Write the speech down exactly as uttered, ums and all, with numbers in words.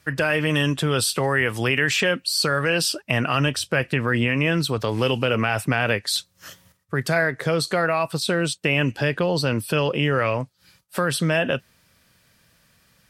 We're diving into a story of leadership, service, and unexpected reunions with a little bit of mathematics. Retired Coast Guard officers Dan Pickles and Phil Ero first met at